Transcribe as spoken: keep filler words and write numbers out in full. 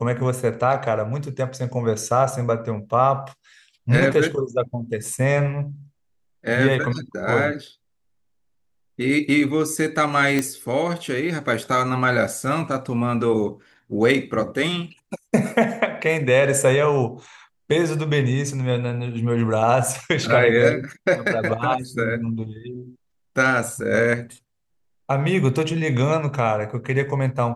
Como é que você tá, cara? Muito tempo sem conversar, sem bater um papo, É, muitas ver- coisas acontecendo. é E aí, como é que foi? verdade. E, e você tá mais forte aí, rapaz? Tá na malhação, tá tomando whey protein? Quem dera, isso aí é o peso do Benício no meu- na- nos meus braços, Ah, é? carregando para Tá baixo, certo. não doer. Tá certo. Amigo, tô te ligando, cara, que eu queria comentar um